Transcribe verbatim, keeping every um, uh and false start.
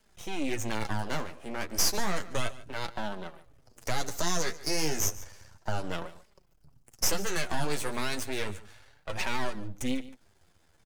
he is not all-knowing. He might be smart, but not all-knowing. God the Father is all-knowing. Something that always reminds me of, of how deep